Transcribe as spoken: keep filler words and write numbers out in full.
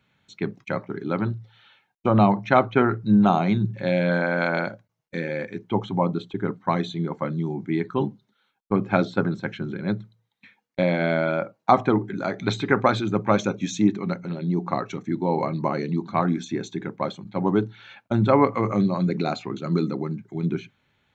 skip chapter eleven. So now chapter nine, uh, uh, it talks about the sticker pricing of a new vehicle. So it has seven sections in it. Uh, after like the sticker price is the price that you see it on a, on a new car. So if you go and buy a new car, you see a sticker price on top of it, and on, on the glass, for example, the wind, window